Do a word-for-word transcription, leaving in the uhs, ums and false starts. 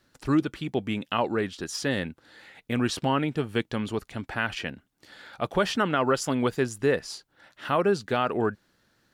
through the people being outraged at sin, and responding to victims with compassion. A question I'm now wrestling with is this: how does God ordain